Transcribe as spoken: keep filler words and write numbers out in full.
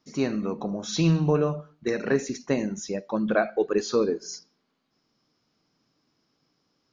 existiendo como símbolo de resistencia contra opresores.